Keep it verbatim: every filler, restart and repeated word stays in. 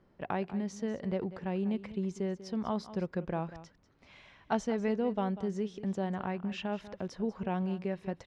Ereignisse in der Ukraine-Krise zum Ausdruck gebracht. Acevedo wandte sich in seiner Eigenschaft als hochrangiger Vertreter